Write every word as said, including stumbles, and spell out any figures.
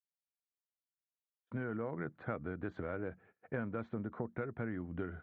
Snölagret hade dessvärre endast under kortare perioder